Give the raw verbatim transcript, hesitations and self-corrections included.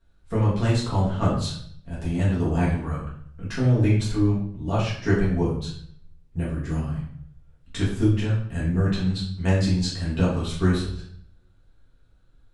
From a place called Hunt's, at the end of the wagon road, a trail leads through lush, dripping woods, never dry, to Thuja and Mertens, Menzies and Douglas spruces.